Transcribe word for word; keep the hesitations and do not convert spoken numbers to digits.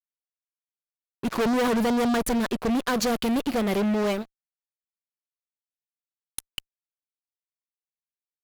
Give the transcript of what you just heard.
ikũmi ahũrithania maita na ikũmi anja yake nĩ igana rĩmwe.